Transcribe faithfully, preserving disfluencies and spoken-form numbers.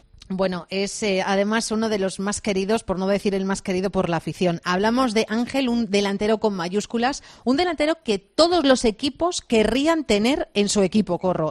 Bueno, es eh, además uno de los más queridos, por no decir el más querido por la afición. Hablamos de Ángel, un delantero con mayúsculas, un delantero que todos los equipos querrían tener en su equipo, Corro.